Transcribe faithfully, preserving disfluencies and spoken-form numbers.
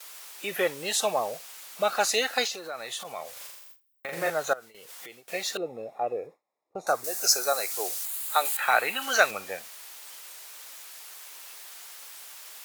इभेन्टनि समाव माखासे खायसो जानाय समाव मेनेजारनि बेनिफ्राय सोलोंनो आरो फोसाबनो गोसो जानायखौ आं थारैनो मोजां मोनदों।